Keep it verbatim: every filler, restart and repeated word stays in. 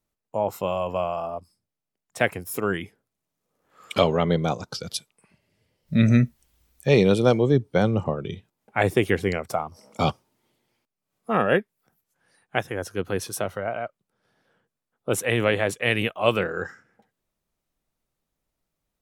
off of uh, Tekken three. Oh, Rami Malek, that's it. Mm-hmm. Hey, you know, in that movie, Ben Hardy. I think you're thinking of Tom. Oh. All right. I think that's a good place to start for that. Unless anybody has any other